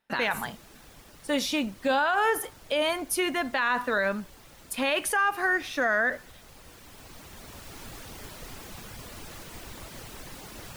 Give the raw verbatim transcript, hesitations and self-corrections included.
family. So she goes into the bathroom, takes off her shirt.